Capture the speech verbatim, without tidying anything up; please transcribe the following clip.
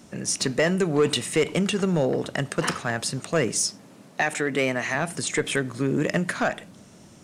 and it's to bend the wood to fit into the mold and put the clamps in place. After a day and a half, the strips are glued and cut.